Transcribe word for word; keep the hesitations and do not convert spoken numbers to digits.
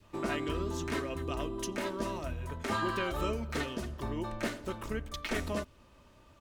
Bangers were about to arrive with their vocal group, the Crypt Kicker.